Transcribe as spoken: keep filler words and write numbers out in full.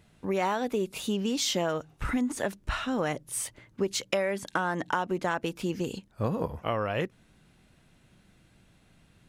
reality T V show Prince of Poets, which airs on Abu Dhabi T V. Oh. All right.